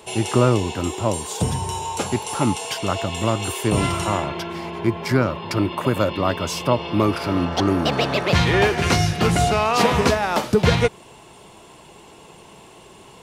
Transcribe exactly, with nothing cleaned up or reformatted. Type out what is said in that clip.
It glowed and pulsed. It pumped like a blood-filled heart. It jerked and quivered like a stop-motion balloon. It's the sound. Check it out. The record.